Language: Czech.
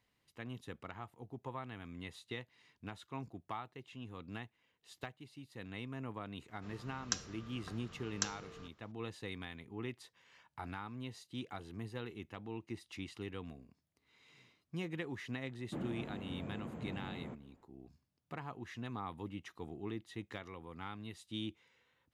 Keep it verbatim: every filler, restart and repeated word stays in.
Stanice Praha v okupovaném městě na sklonku pátečního dne statisíce nejmenovaných a neznámých lidí zničili nárožní tabule se jmény ulic a náměstí a zmizely i tabulky s čísly domů. Někde už neexistují ani jmenovky nájemníků. Praha už nemá Vodičkovu ulici, Karlovo náměstí,